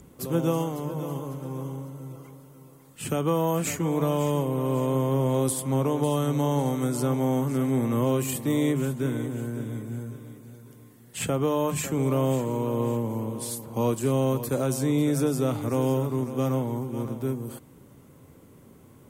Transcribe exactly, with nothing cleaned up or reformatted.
بدار شب عاشوراست، ما رو با امام زمانمون آشتی بده. شب عاشوراست، حاجات عزیز زهرا رو برآورده بخیر.